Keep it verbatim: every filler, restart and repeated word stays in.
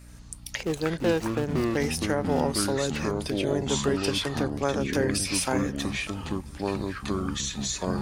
His interest in space travel also led him to join the British Interplanetary Society.